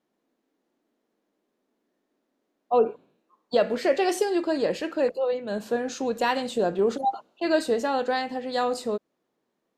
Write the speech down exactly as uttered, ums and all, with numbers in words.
哦，也不是，这个兴趣课也是可以作为一门分数加进去的。比如说，这个学校的专业它是要求